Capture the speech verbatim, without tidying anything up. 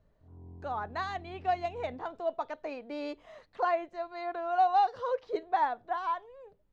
ก่อนหน้านี้ก็ยังเห็นทำตัวปกติดีใครจะไม่รู้แล้วว่าเขาคิดแบบนั้น